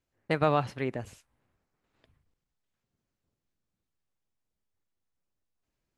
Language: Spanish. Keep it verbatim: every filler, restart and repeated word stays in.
de papas fritas.